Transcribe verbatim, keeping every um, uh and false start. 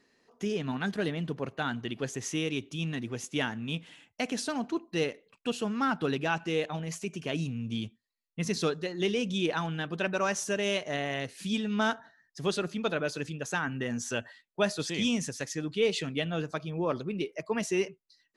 tema, un altro elemento portante di queste serie teen di questi anni è che sono tutte, tutto sommato, legate a un'estetica indie. Nel senso, le leghi a un... potrebbero essere eh, film... Se fossero film potrebbero essere film da Sundance. Questo sì. Skins, Sex Education, The End of the Fucking World. Quindi è come se